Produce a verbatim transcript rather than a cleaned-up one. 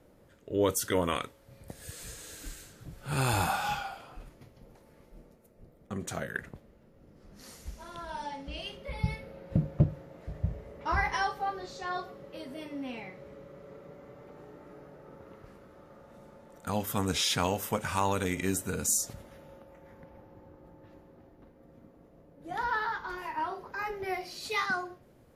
What's going on? I'm tired. Uh, Nathan? Our elf on the shelf is in there. Elf on the Shelf? What holiday is this? Yeah, our elf on the shelf.